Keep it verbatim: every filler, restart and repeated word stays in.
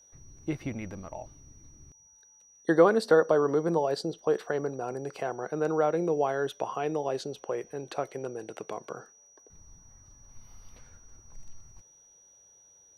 if you need them at all. You're going to start by removing the license plate frame and mounting the camera, and then routing the wires behind the license plate and tucking them into the bumper.